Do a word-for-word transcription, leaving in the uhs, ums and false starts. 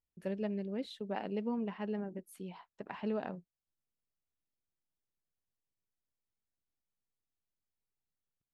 موتزاريلا من الوش، وبقلبهم لحد لما بتسيح، تبقى حلوة قوي.